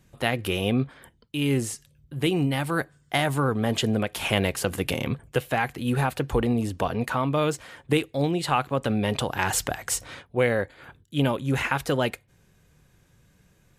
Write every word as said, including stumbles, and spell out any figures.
that game is they never ever mention the mechanics of the game. The fact that you have to put in these button combos, they only talk about the mental aspects where, you know, you have to like